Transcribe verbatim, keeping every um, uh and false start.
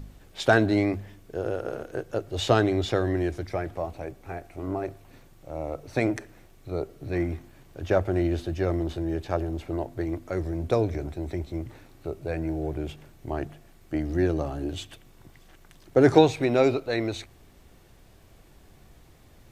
standing uh, at the signing ceremony of the Tripartite Pact, one might uh, think that the Japanese, the Germans, and the Italians were not being overindulgent in thinking that their new orders might be realized. But of course, we know that they mis-